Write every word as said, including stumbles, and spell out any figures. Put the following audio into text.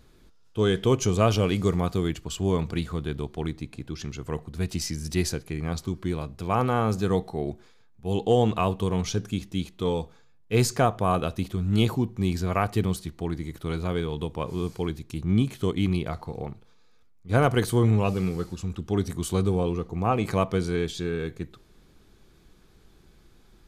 To je to, čo zažal Igor Matovič po svojom príchode do politiky, tuším, že v roku dvetisícdesať, kedy nastúpil, a dvanásť rokov bol on autorom všetkých týchto eskapád a týchto nechutných zvráteností v politike, ktoré zaviedol do politiky nikto iný ako on. Ja napriek svojmu mladému veku som tú politiku sledoval už ako malý chlapec, ešte keď